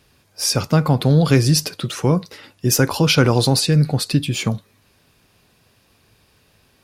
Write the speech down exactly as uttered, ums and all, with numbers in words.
Certains cantons résistent toutefois et s'accrochent à leurs anciennes constitutions.